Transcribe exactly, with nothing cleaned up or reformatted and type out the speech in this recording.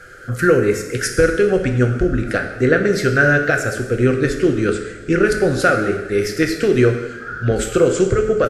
Flores, experto en opinión pública de la mencionada Casa Superior de Estudios y responsable de este estudio, mostró su preocupación